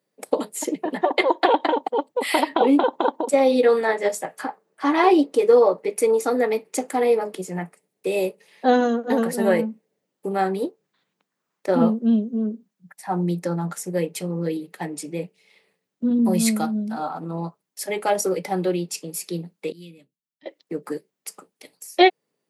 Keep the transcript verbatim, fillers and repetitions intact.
かもしれない。めっちゃいろんな味をした。か辛いけど別にそんなめっちゃ辛いわけじゃなくて、うん、なんかすごいうまみと、うんうんうん、酸味となんかすごいちょうどいい感じで美味しかった。うんうんうん、あのそれからすごいタンドリーチキン好きになって家でもよく作ってます。え